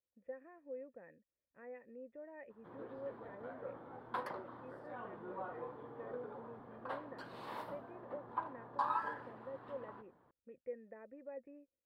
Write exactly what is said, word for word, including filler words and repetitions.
ᱡᱟᱦᱟᱸ ᱦᱩᱭᱩᱜᱟᱱ ᱟᱭᱟᱜ ᱱᱤᱡᱚᱲᱟᱜ ᱦᱤᱡᱩᱜ ᱨᱩᱣᱟᱹᱲ ᱛᱟᱭᱚᱢ ᱨᱮ ᱢᱤᱫᱴᱤᱡ ᱠᱤᱥᱟᱹ ᱠᱟᱹᱨᱤ ᱩᱱᱤ ᱡᱤᱢᱟᱹᱣᱱᱟ ᱥᱮᱴᱮᱨ ᱚᱠᱛᱚ ᱱᱟᱯᱟᱭ ᱥᱟᱢᱨᱟᱡᱽᱡᱚ ᱞᱟᱹᱜᱤᱫ ᱢᱤᱫᱴᱮᱱ ᱫᱟᱹᱵᱤᱵᱟᱹᱡᱤ